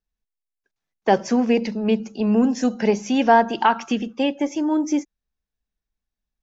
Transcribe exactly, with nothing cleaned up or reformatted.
Dazu wird mit Immunsuppressiva die Aktivität des Immunsystems